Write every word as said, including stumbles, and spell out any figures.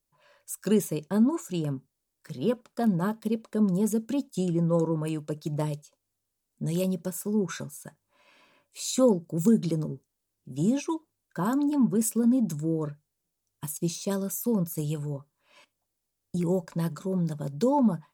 С крысой Ануфрием крепко-накрепко мне запретили нору мою покидать. Но я не послушался. В щелку выглянул. Вижу, камнем высланный двор. Освещало солнце его. И окна огромного дома